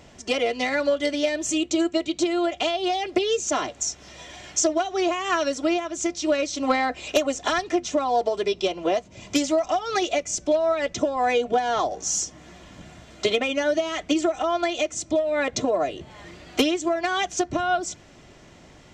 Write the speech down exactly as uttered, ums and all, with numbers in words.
Let's get in there and we'll do the M C two fifty-two and A and B sites. So what we have is we have a situation where it was uncontrollable to begin with. These were only exploratory wells. Did anybody know that? These were only exploratory. These were not supposed